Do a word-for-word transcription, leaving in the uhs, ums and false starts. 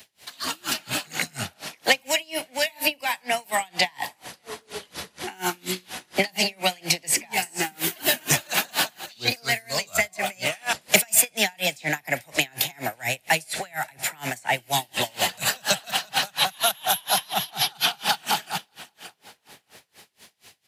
Like, what do you, what have you gotten over on Dad? Um, Nothing you're willing to discuss. Yeah, no. She literally said to me, yeah. If I sit in the audience, you're not going to put me on camera, right? I swear, I promise, I won't, Lola.